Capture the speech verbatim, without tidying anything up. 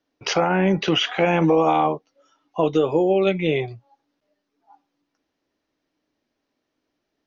Trying to scramble out of the hole again.